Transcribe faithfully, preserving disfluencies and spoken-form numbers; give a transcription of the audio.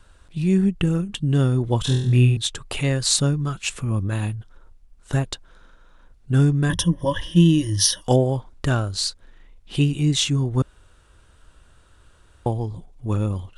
You don't know what it means to care so much for a man that, no matter what he is or does, he is your whole world.